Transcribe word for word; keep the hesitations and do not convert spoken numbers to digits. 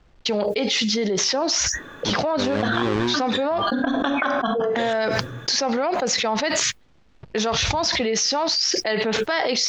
qui ont étudié les sciences qui croient en Dieu. Tout simplement, euh, tout simplement parce qu'en fait, genre, je pense que les sciences, elles peuvent pas ex-